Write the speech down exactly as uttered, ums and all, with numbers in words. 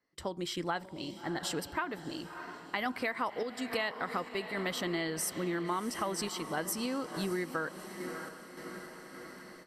told me she loved me and that she was proud of me. I don't care how old you get or how big your mission is. When your mom tells you she loves you, you revert.